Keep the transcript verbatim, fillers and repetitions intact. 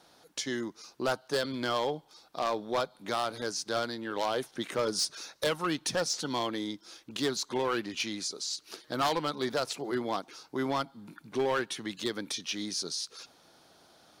to let them know uh, what God has done in your life, because every testimony gives glory to Jesus. And ultimately, that's what we want. We want glory to be given to Jesus.